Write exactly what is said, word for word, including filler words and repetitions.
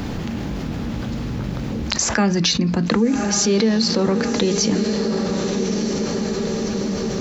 Сказочный патруль, серия сорок третья.